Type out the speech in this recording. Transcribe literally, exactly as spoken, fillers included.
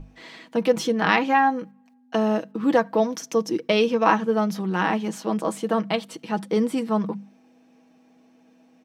dan kun je nagaan uh, hoe dat komt tot je eigen waarde dan zo laag is. Want als je dan echt gaat inzien van